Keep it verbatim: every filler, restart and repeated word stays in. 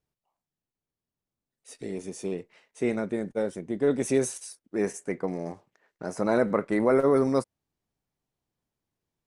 Sí, sí, sí. Sí, no tiene todo el sentido. Creo que sí es este como razonable, porque igual luego unos